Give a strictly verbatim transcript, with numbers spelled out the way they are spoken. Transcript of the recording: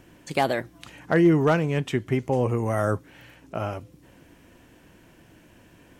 together. Are you running into people who are uh,